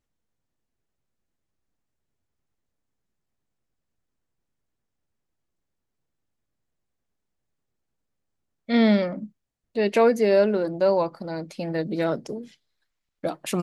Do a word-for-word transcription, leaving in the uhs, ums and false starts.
嗯，对，周杰伦的我可能听的比较多。